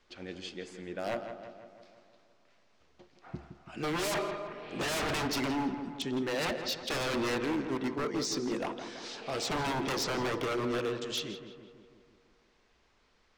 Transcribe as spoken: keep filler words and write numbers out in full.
전해주시겠습니다. 할렐루야! 네, 우리는 지금 주님의 십자가 은혜를 누리고 있습니다. 성령께서 내게 은혜를 주시